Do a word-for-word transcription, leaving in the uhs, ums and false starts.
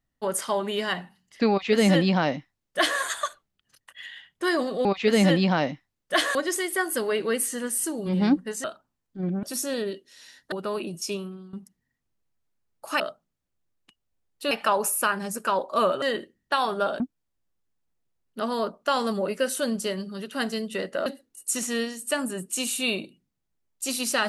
我超厉害，对，我觉得你很厉可是害，对我我我觉得你很厉是害。我就是这样子维维持了四五年，嗯哼，可是嗯哼，就是我都已经就在高三还是高二了，是到了，然后到了某一个瞬间，我就突然间觉得，其实这样子继续继续下